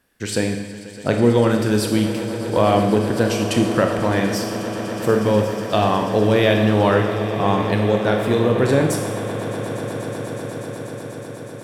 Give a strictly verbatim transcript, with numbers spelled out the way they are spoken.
Interesting. Like we're going into this week um, with potentially two prep plans for both um, away at Newark um, and what that field represents.